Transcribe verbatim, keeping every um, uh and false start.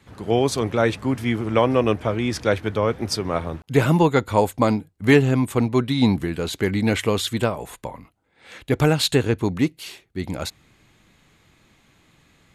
groß und gleich gut wie London und Paris gleich bedeutend zu machen. Der Hamburger Kaufmann Wilhelm von Bodin will das Berliner Schloss wieder aufbauen. Der Palast der Republik wegen